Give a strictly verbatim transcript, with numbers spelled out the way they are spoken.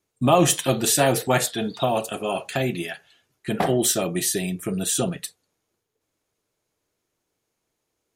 Most of the southwestern part of Arcadia can also be seen from the summit.